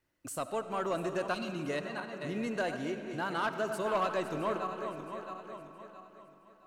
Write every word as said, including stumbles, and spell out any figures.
Support ಮಾಡು ಅಂದಿದ್ದೆ ತಾನೇ ನಿಂಗೆ. ನಿನ್ನಿಂದಾಗಿ ನಾನು ಆಟದಲ್ಲಿ ಸೋಲೋ ಹಾಗಾಯ್ತು ನೋಡು.